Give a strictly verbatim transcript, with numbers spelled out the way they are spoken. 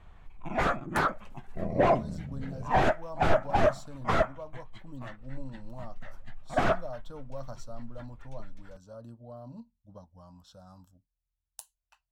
omwezi gwe naziibwamu ogwa Musenene guba gwa kkumi na gumu mu mwaka so ng'ate ogwa Kasambula muto wange gwe yazaalibwamu guba gwa musanvu.